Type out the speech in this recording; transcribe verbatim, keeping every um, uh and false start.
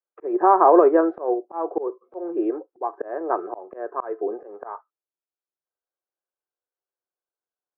其他考慮因素包括風險或者銀行嘅貸款政策。